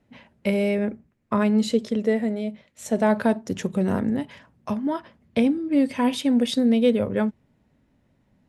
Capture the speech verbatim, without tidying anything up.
Ee, Aynı şekilde hani sadakat de çok önemli. Ama en büyük her şeyin başına ne geliyor biliyor musun?